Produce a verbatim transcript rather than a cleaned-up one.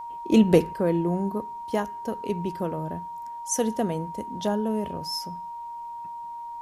Il becco è lungo, piatto e bicolore, solitamente giallo e rosso.